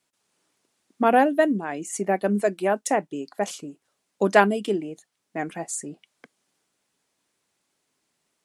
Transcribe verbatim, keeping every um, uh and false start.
Mae'r elfennau sydd ag ymddygiad tebyg, felly, o dan ei gilydd mewn rhesi.